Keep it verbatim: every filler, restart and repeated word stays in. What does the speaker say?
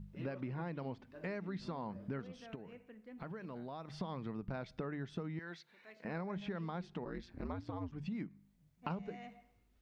that behind almost every song, there's a story. I've written a lot of songs over the past thirty or so years, and I want to share my stories and my songs with you. I hope that